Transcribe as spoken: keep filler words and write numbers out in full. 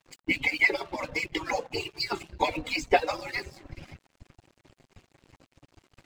y que lleva por título Indios Conquistadores,